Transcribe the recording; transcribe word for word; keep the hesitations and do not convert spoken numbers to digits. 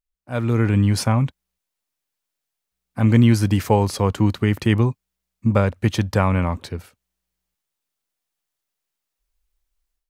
I've loaded a new sound. I'm going to use the default sawtooth wavetable, but pitch it down an octave.